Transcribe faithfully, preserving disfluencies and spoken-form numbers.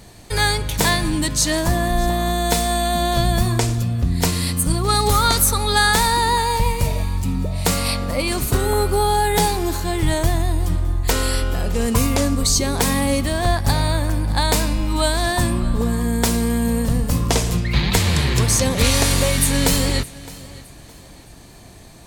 难看的真，自问我从来没有负过任何人，那个女人不像爱的安安稳稳，我想一辈子